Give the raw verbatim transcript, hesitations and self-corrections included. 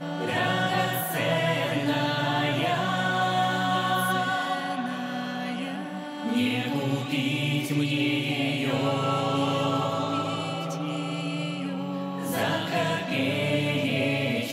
Не купить мне ее за копейки.